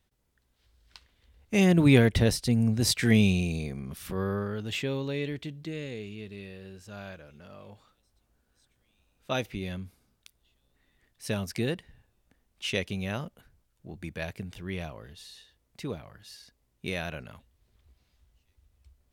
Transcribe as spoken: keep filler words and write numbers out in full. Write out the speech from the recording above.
And we are testing the stream for the show later today. It is, I don't know, five p.m. Sounds good. Checking out. We'll be back in three hours. Two hours. Yeah, I don't know.